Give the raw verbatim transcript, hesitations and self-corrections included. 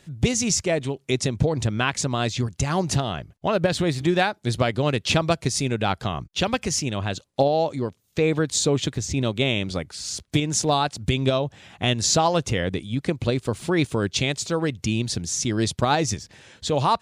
Busy schedule, it's important to maximize your downtime. One of the best ways to do that is by going to Chumba Casino dot com. Chumba Casino has all your favorite social casino games like spin slots, bingo, and solitaire that you can play for free for a chance to redeem some serious prizes. So hop